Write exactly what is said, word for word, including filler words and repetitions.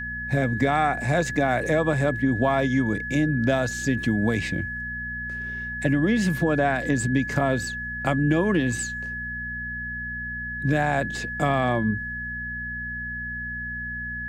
Have God, has God ever helped you while you were in the situation? And the reason for that is because I've noticed that um,